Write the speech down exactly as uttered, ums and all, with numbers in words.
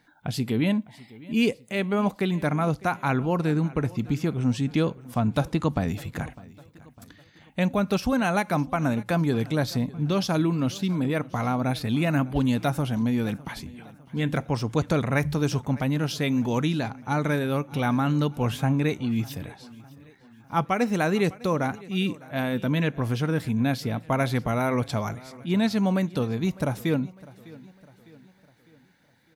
Así que bien, y eh, vemos que el internado está al borde de un precipicio, que es un sitio fantástico para edificar. En cuanto suena la campana del cambio de clase, dos alumnos sin mediar palabras se lían a puñetazos en medio del pasillo, mientras por supuesto el resto de sus compañeros se engorila alrededor clamando por sangre y vísceras. Aparece la directora y eh, también el profesor de gimnasia para separar a los chavales, y en ese momento de distracción